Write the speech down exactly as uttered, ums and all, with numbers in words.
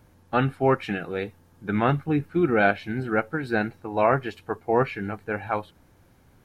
Unfortunately, the monthly food rations represent the largest proportion of their household.